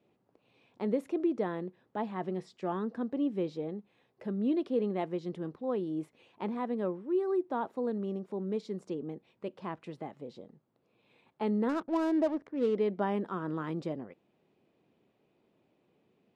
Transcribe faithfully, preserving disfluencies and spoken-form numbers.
And this can be done by having a strong company vision, communicating that vision to employees, and having a really thoughtful and meaningful mission statement that captures that vision. And not one that was created by an online generator.